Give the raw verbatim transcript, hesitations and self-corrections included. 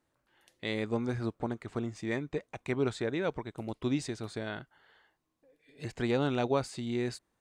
eh, dónde se supone que fue el incidente, a qué velocidad iba, porque como tú dices, o sea, estrellado en el agua sí es